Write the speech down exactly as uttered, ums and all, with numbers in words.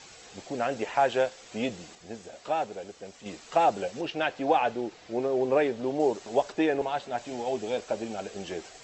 بكون عندي حاجه في يدي نهزها قادره للتنفيذ قابله، مش نعطي وعد ونريض الامور وقتيا وما عادش نعطي وعود غير قادرين على انجازها.